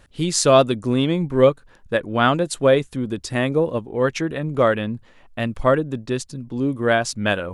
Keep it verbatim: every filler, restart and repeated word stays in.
He saw the gleaming brook that wound its way through the tangle of orchard and garden and parted the distant blue-grass meadow.